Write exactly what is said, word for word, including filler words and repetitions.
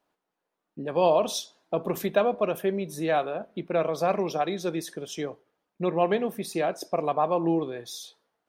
Llavors, aprofitava per a fer migdiada i per a resar rosaris a discreció, normalment oficiats per la baba Lourdes.